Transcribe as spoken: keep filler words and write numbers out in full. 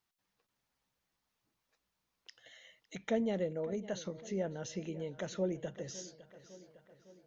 Ekainaren hogeita zortzian hasi ginen, kasualitatez.